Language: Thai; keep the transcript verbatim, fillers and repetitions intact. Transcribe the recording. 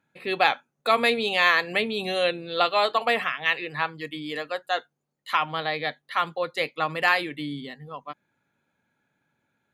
คือแบบก็ไม่มีงานไม่มีเงินแล้วก็ต้องไปหางานอื่นทำอยู่ดีแล้วก็จะทำอะไรกับทำโปรเจกต์เราไม่ได้อยู่ดีอะนึกออกเปล่า